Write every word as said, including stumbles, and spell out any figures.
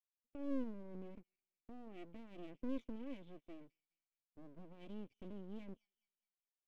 «Ой, ой, Дарья, смешная же ты! Говорит клиент!»